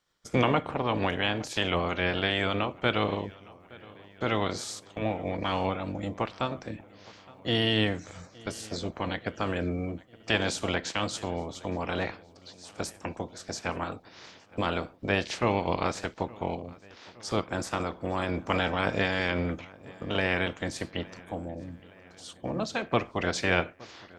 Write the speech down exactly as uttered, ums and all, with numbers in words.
No me acuerdo muy bien si lo habré leído o no, pero, pero es como una obra muy importante. Y pues se supone que también tiene su lección, su, su moraleja. Entonces, pues tampoco es que sea mal, malo. De hecho, hace poco estuve pensando como en ponerme en leer El Principito como, pues, como no sé, por curiosidad.